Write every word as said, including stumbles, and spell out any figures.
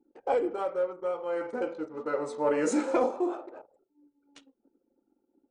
I did not, that was not my intention, but that was funny as hell.